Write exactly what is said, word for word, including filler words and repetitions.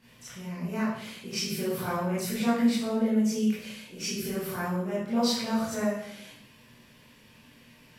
Ja, ja, ik zie veel vrouwen met verzakkingsproblematiek. Ik zie veel vrouwen met plasklachten.